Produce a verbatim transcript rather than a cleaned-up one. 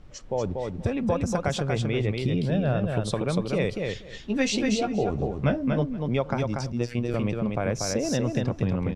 Pode. Pode. Então ele bota então, essa ele caixa, caixa vermelha aqui, aqui né, né, no fluxograma, que é investiga de acordo, né? Não, não, miocardite definitivamente não parece ser, né? Não tem troponina